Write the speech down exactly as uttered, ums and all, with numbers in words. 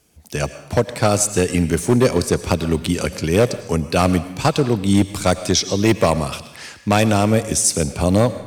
Der Podcast, der Ihnen Befunde aus der Pathologie erklärt und damit Pathologie praktisch erlebbar macht. Mein Name ist Sven Perner